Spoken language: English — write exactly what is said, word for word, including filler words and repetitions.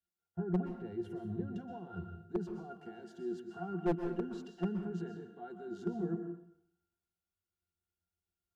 Heard weekdays from noon to one. This podcast is proudly produced and presented by the Zoomer